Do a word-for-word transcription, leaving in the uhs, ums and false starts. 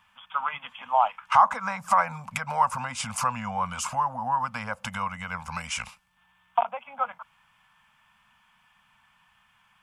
to read if you'd like. How can they find get more information from you on this? Where where would they have to go to get information? Uh, they can go to